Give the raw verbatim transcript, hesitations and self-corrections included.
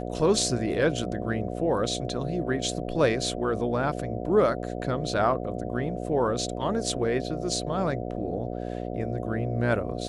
close to the edge of the green forest until he reached the place where the Laughing Brook comes out of the green forest on its way to the Smiling Pool in the green meadows.